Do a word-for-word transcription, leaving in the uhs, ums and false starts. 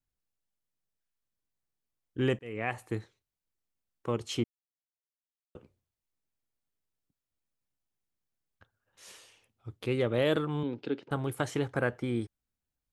Le pegaste por Chile. Ok, a ver, mm, creo que están muy fáciles para ti.